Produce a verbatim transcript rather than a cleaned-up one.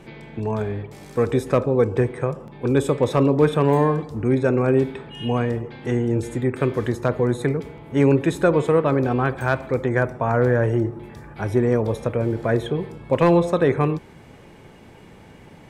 মই প্ৰতিষ্ঠাপক অধ্যক্ষ ঊনৈশ পঁচানব্বৈ চনৰ দুই জানুৱাৰীত মই এই ইনষ্টিটিউটখন প্ৰতিষ্ঠা কৰিছিলোঁ এই ঊনত্ৰিশটা বছৰত আমি নানা ঘাট প্ৰতিঘাত পাৰ হৈ আহি আজিৰ এই অৱস্থাটো আমি পাইছোঁ প্ৰথম অৱস্থাত এইখন